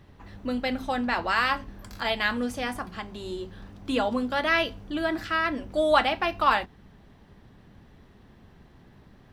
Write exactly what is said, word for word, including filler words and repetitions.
มึงเป็นคนแบบว่าอะไรนะมนุษยสัมพันธ์ดีเดี๋ยวมึงก็ได้เลื่อนขั้นกูอะได้ไปก่อน